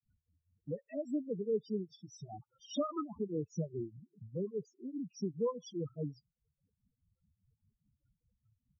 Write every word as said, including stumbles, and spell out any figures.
לאיזה מדרשת תפיסה? שם אנחנו נעצרים, ונוצאים תשובות שיחזרו.